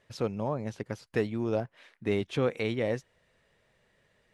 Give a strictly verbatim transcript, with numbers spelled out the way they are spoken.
caso no, en este caso te ayuda. De hecho, ella es